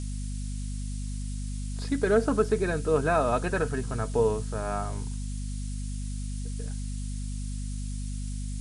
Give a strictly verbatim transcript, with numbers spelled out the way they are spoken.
Sí, pero eso pensé que era en todos lados. ¿A qué te referís con apodos? A...